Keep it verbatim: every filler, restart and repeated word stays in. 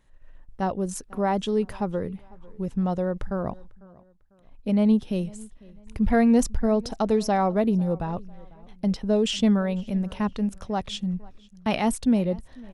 that was gradually covered with mother-of-pearl. In any case, comparing this pearl to others I already knew about, and to those shimmering in the captain's collection, I estimated